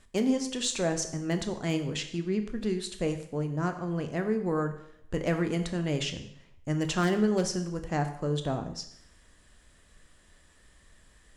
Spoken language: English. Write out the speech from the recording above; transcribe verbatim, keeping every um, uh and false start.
In his distress and mental anguish, he reproduced faithfully not only every word, but every intonation, and the Chinaman listened with half-closed eyes.